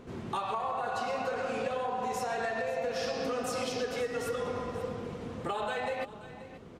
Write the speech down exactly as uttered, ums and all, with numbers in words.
A ka ata tjetër i lam disa elemente shumë të rëndësishme të jetës tonë. Prandaj ne